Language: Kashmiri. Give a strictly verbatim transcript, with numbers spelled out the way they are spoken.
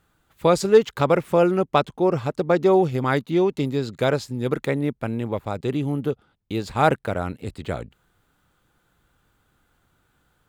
فٲصلٕچ خبر پھٔہلنہٕ پتہٕ کوٚر ہتہٕ بٔدیٚو حٮ۪مایتِیو تِہنٛدِس گھرس نیٚبرٕ کنہِ پننہِ وفادٲری ہُنٛد اِظہار کران احتِجاج۔